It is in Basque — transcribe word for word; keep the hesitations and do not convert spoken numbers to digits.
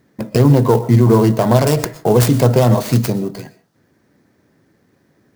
ehuneko hirurogeita hamarek obesitatea nozitzen dute.